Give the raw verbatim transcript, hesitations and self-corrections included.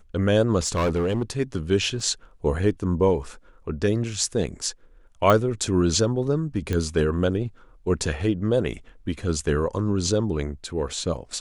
A man must either imitate the vicious or hate them both, or dangerous things, either to resemble them because they are many, or to hate many because they are unresembling to ourselves.